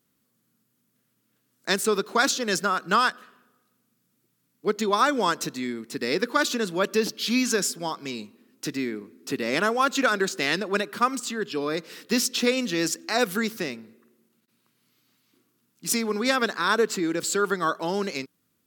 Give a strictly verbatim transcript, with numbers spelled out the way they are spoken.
And so the question is not, not what do I want to do today? The question is, what does Jesus want me to do today? And I want you to understand that when it comes to your joy, this changes everything. You see, when we have an attitude of serving our own interests,